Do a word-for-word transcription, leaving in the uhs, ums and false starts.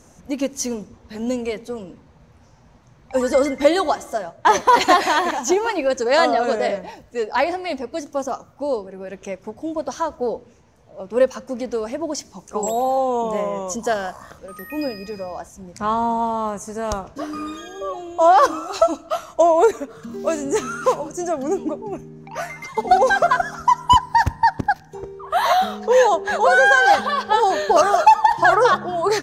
이렇게 지금 뵙는 게 좀 요즘 뵈려고 왔어요. 네. 질문이 이거죠. 왜 왔냐고. 어, 네. 네. 아이 선배님 뵙고 싶어서 왔고, 그리고 이렇게 곡 홍보도 하고, 어, 노래 바꾸기도 해보고 싶었고, 네, 진짜 이렇게 꿈을 이루러 왔습니다. 아, 진짜. 어, 어, 어, 어, 진짜, 어, 진짜 우는 거. 어머, 어, 세상에. 어머, 바로, 바로, 어머.